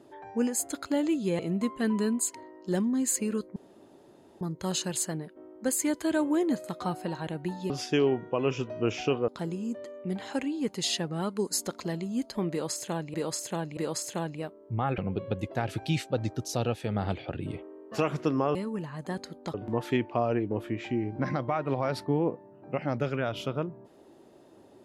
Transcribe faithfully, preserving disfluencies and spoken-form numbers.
والاستقلالية independence لما يصيروا ثمانية عشر سنة. بس يا ترى وين الثقافة العربية؟ بلشت بالشغل قليل من حرية الشباب واستقلاليتهم بأستراليا بأستراليا بأستراليا مع إنه بدك تعرفي كيف بدك تتصرفي مع هالحرية. تركت المال والعادات والتقاليد، ما في باري ما في شيء. نحن بعد الهاي سكول رحنا دغري على الشغل.